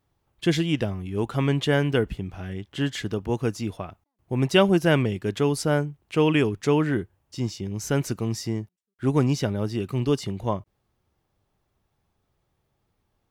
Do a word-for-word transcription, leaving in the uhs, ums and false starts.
这是一档由 Common Gender 品牌支持的播客计划，我们将会在每个周三、周六、周日进行三次更新。如果你想了解更多情况，